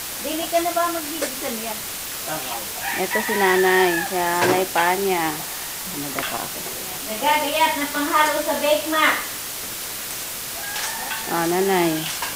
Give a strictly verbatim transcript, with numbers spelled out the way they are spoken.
Dili ka na ba magbibisan yan? Ito si nanay. Sa naipa niya. Nadapa ako. Nagagayat na panghalo sa bake mat. Oh, nanay.